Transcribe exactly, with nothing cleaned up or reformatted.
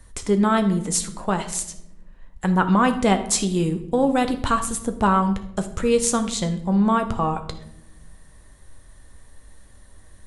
to deny me this request, and that my debt to you already passes the bound of pre-assumption on my part.